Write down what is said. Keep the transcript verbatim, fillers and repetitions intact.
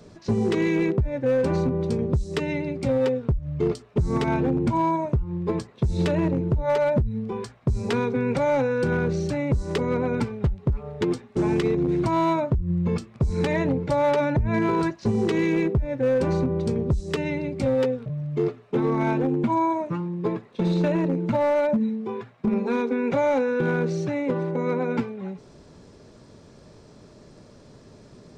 See, baby, listen to me say, girl, no, I don't want what you said it was. I'm loving what I see for me. Don't give a fuck for anyone. I know what you need, baby, listen to me say, girl, no, I don't want what you said it was. I'm loving what I see for me.